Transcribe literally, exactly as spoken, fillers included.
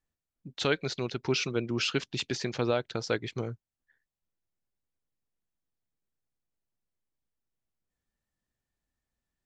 Zeugnisnote pushen, wenn du schriftlich bisschen versagt hast, sag ich mal.